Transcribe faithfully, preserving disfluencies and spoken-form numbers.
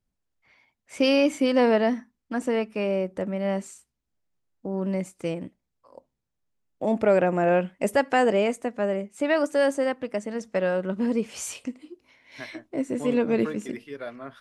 Sí, sí, la verdad. No sabía que también eras un, este, un programador. Está padre, está padre. Sí me gustó hacer aplicaciones, pero lo veo difícil. Ese sí Un, lo veo un freak que difícil. dijera, ¿no?